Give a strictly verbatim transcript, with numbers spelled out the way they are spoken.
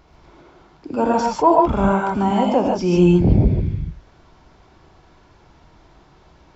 гороскоп рак на этот день